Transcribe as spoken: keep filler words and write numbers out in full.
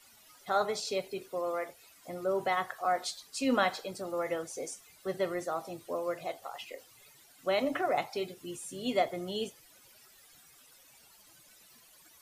Pelvis shifted forward and low back arched too much into lordosis with the resulting forward head posture. When corrected, we see that the knees